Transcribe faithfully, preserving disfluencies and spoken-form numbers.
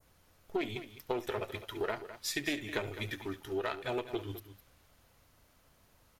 Qui, oltre alla pittura, si dedica alla viticoltura e alla produzione.